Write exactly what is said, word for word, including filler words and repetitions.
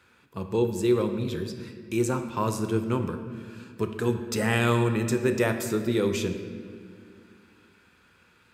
Above zero meters is a positive number, but go down into the depths of the ocean